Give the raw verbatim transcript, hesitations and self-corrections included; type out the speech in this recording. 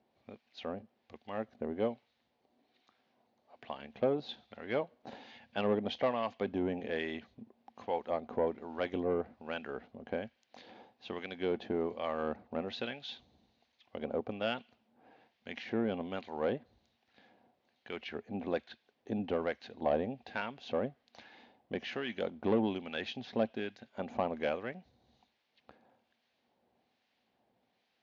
Oops, sorry, bookmark, there we go. Apply and close, there we go. And we're going to start off by doing a quote unquote regular render, okay? So we're going to go to our render settings. We're going to open that. Make sure you're on a mental ray. Go to your indirect, indirect lighting tab, sorry. Make sure you got global illumination selected and final gathering.